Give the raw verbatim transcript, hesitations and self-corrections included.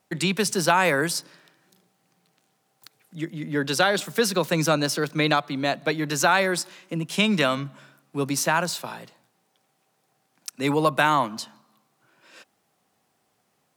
Your deepest desires, your, your desires for physical things on this earth may not be met, but your desires in the kingdom will be satisfied. They will abound.